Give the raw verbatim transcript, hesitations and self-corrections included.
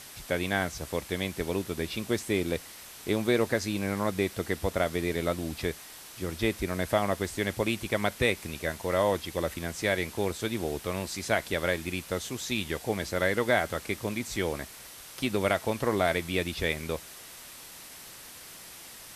cittadinanza fortemente voluto dai cinque Stelle è un vero casino e non ho detto che potrà vedere la luce. Giorgetti non ne fa una questione politica ma tecnica, ancora oggi con la finanziaria in corso di voto non si sa chi avrà il diritto al sussidio, come sarà erogato, a che condizione, chi dovrà controllare e via dicendo.